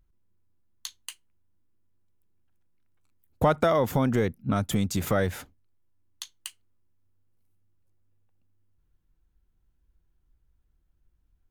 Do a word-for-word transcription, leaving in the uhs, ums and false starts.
Quarter of hundred na twenty-five.